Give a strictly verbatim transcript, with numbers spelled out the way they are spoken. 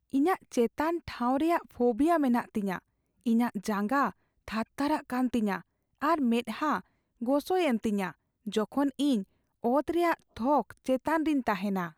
ᱤᱧᱟᱹᱜ ᱪᱮᱛᱟᱱ ᱴᱷᱟᱶ ᱨᱮᱭᱟᱜ ᱯᱷᱳᱵᱤᱭᱟ ᱢᱮᱱᱟᱜ ᱛᱤᱧᱟᱹ ᱾ ᱤᱧᱟᱹᱜ ᱡᱟᱸᱜᱟ ᱛᱷᱟᱨᱛᱷᱟᱨᱟᱜ ᱠᱟᱱ ᱛᱤᱧᱟᱹ ᱟᱨ ᱢᱮᱸᱫᱦᱟ ᱜᱚᱥᱚᱭᱮᱱ ᱛᱤᱧᱟᱹ ᱡᱚᱠᱷᱚᱱ ᱤᱧ ᱚᱛ ᱨᱮᱭᱟᱜ ᱛᱷᱚᱠ ᱪᱮᱛᱟᱱ ᱨᱤᱧ ᱛᱟᱦᱮᱱᱟ ᱾